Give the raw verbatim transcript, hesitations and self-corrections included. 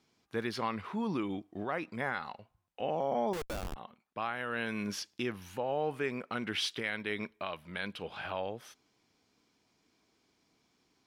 that is on Hulu right now, all about Byron's evolving understanding of mental health.